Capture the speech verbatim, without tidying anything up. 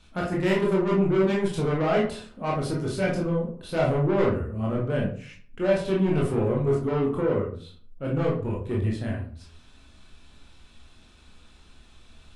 At the gate of the wooden buildings to the right, opposite the sentinel, sat a warder on a bench, dressed in uniform with gold cords, a notebook in his hands.